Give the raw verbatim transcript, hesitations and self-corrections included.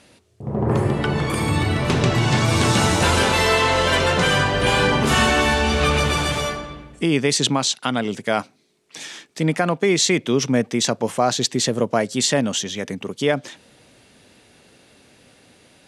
Οι ειδήσεις μας αναλυτικά. Την ικανοποίησή τους με τις αποφάσεις της Ευρωπαϊκής Ένωσης για την Τουρκία